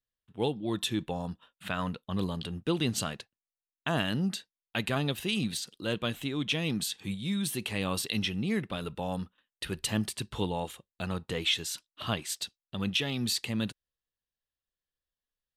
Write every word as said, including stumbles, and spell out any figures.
World War Two bomb found on a London building site. And a gang of thieves led by Theo James, who used the chaos engineered by the bomb to attempt to pull off an audacious heist. And when James came into